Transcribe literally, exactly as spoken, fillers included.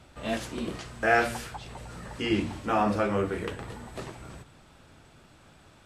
F E. F E. No, I'm talking about over here.